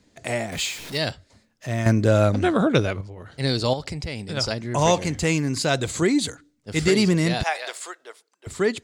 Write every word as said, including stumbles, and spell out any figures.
ash. Yeah. And um, I've never heard of that before. And it was all contained yeah. inside your refrigerator. All contained inside the freezer. The it freezer. didn't even impact yeah, yeah. The, fr- the, the fridge